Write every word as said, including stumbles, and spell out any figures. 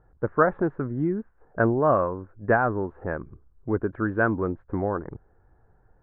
The freshness of youth and love dazzles him with its resemblance to morning.